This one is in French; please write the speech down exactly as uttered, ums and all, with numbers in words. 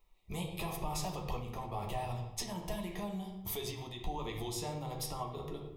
Mais quand vous pensez à votre premier compte bancaire, tu sais, dans le temps à l'école, là, vous faisiez vos dépôts avec vos scènes dans la petite enveloppe, là.